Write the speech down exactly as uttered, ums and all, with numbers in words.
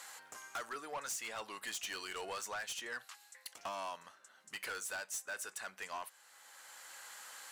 I really want to see how Lucas Giolito was last year, um, because that's that's a tempting offer.